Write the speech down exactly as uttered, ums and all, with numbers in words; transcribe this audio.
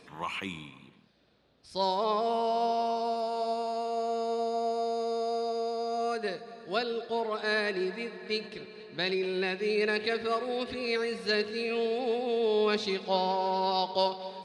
رحيم. صاد والقرآن ذي الذكر بل الذين كفروا في عزة وشقاق.